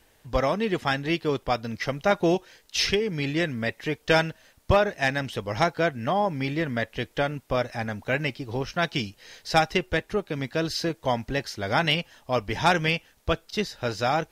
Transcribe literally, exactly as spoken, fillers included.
Barauni refinery के उत्पादन क्षमता को छह मिलियन मैट्रिक टन पर एनएम से बढ़ाकर नौ मिलियन मैट्रिक टन पर एनएम करने की घोषणा की। साथ ही पेट्रोकेमिकल्स कॉम्प्लेक्स लगाने और बिहार में पच्चीस हजार